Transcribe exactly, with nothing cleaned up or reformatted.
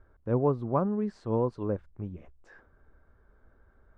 There was one resource left me yet.